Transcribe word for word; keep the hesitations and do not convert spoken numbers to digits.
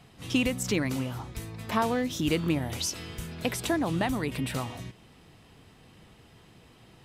Heated steering wheel, power heated mirrors, external memory control,